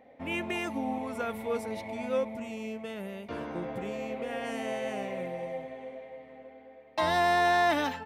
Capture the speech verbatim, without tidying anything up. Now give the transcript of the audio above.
Inimigo usa forças que oprimem, oprimem.